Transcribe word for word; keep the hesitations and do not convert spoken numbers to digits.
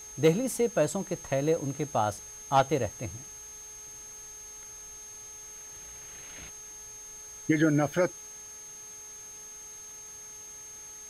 दिल्ली से पैसों के थैले उनके पास आते रहते हैं। ये जो नफरत